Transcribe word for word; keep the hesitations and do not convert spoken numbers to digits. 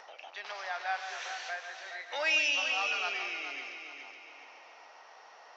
Yo no voy a hablar, tío, porque parece que... ¡Uy!